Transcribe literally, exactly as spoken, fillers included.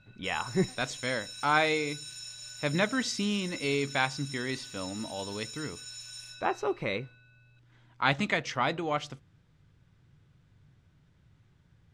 Yeah. That's fair. I have never seen a Fast and Furious film all the way through. That's okay. I think I tried to watch the